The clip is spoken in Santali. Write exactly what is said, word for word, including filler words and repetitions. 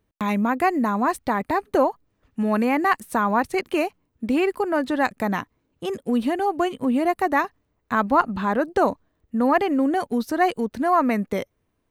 ᱟᱭᱢᱟᱜᱟᱱ ᱱᱟᱶᱟ ᱥᱴᱟᱨᱴᱟᱯ ᱫᱚ ᱢᱚᱱᱮᱭᱟᱱᱟᱜ ᱥᱟᱣᱟᱨ ᱥᱮᱫ ᱜᱮ ᱰᱷᱮᱨ ᱠᱚ ᱱᱚᱡᱚᱨᱟᱜ ᱠᱟᱱᱟ ! ᱤᱧ ᱩᱭᱦᱟᱹᱨ ᱦᱚᱸ ᱵᱟᱹᱧ ᱩᱭᱦᱟᱹᱨ ᱟᱠᱟᱫᱟ ᱟᱵᱚᱣᱟᱜ ᱵᱷᱟᱨᱚᱛ ᱫᱚ ᱱᱚᱣᱟᱨᱮ ᱱᱩᱱᱟᱹᱜ ᱩᱥᱟᱹᱨᱟᱭ ᱩᱛᱱᱟᱹᱣᱼᱟ ᱢᱮᱱᱛᱮ ᱾